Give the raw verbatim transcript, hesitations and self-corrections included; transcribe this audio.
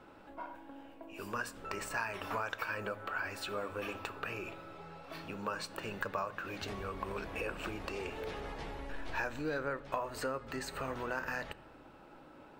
You must decide what kind of price you are willing to pay. You must think about reaching your goal every day. Have you ever observed this formula at